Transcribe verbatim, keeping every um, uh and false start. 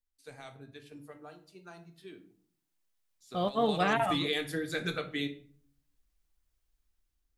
to have an edition from nineteen ninety-two. So oh, a lot wow. of the answers ended up being